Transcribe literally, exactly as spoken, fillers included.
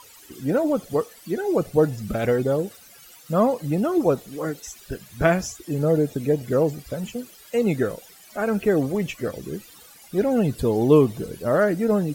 You know what work? You know what works better though? No, you know what works the best in order to get girls' attention? Any girl. I don't care which girl, dude. You don't need to look good, alright? You don't need